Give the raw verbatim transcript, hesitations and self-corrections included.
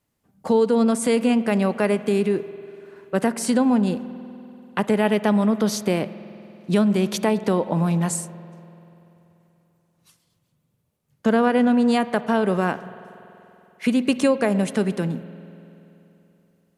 行動の制限下に置かれている私どもに当てられたものとして読んでいきたいと思います。囚われの身にあったパウロは、フィリピ教会の人々に、